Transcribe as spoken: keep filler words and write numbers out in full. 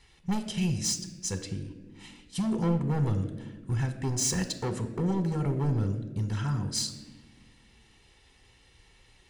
"Make haste," said he, "you old woman who have been set over all the other women in the house."